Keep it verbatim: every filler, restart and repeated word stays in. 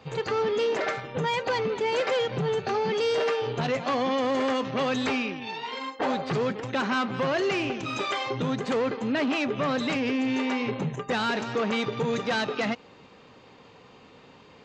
बोली मैं बन गई बिल्कुल भोली। अरे ओ भोली तू झूठ कहाँ बोली, तू झूठ नहीं बोली, प्यार को ही पूजा कह